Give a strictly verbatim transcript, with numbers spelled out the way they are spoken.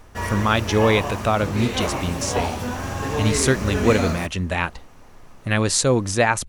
for my joy at the thought of Nietzsche's being saved, and he certainly would have imagined that. And I was so exasperated